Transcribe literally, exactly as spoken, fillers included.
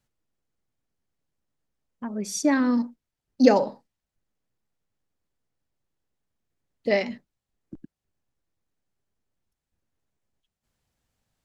好像有，对。